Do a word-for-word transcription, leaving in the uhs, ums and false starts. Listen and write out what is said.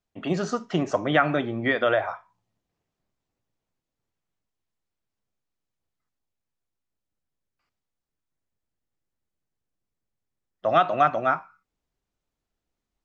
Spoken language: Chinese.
你平时是听什么样的音乐的嘞？哈，懂啊，懂啊，懂啊。